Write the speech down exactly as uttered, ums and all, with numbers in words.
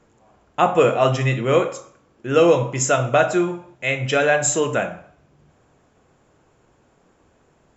Upper Aljunied Road, Lorong Pisang Batu and Jalan Sultan.